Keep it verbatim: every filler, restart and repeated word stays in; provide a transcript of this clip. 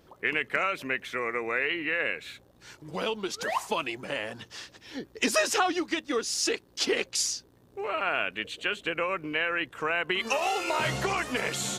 In a cosmic sort of way, yes. Well, Mister Funny Man, is this how you get your sick kicks? What? It's just an ordinary crabby... Oh, my goodness!